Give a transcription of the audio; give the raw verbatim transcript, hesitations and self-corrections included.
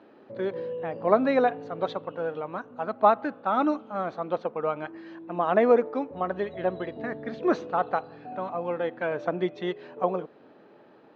குழந்தைகளை சந்தோஷப்பட்டது இல்லாமல் அதை பார்த்து தானும் சந்தோஷப்படுவாங்க. நம்ம அனைவருக்கும் மனதில் இடம் பிடித்த கிறிஸ்மஸ் தாத்தா அவங்களுடைய க சந்தித்து அவங்களுக்கு